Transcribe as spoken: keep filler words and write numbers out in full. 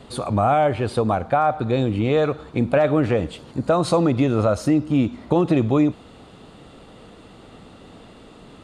sua margem, seu markup, ganham dinheiro, empregam gente. Então são medidas assim que contribuem